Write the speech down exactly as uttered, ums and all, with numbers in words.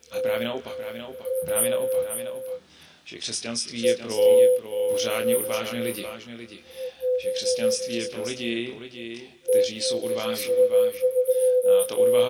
Ale právě naopak, právě naopak, právě naopak, právě naopak. Že křesťanství je pro pořádně odvážné lidi. Že křesťanství je pro lidi, kteří jsou odvážní. A ta odvaha